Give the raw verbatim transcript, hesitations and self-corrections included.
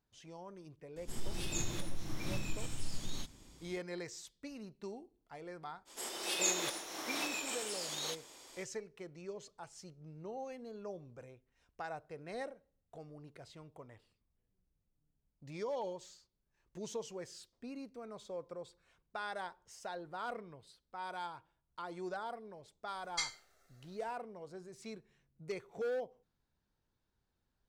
intelecto, conocimiento, y en el espíritu, ahí les va, el espíritu del hombre es el que Dios asignó en el hombre para tener comunicación con Él. Dios puso su espíritu en nosotros para salvarnos, para ayudarnos, para guiarnos, es decir, dejó